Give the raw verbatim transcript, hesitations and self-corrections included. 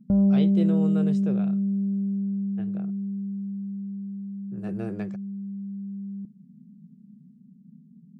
相手の女の人が、なんか、な、な、なんか、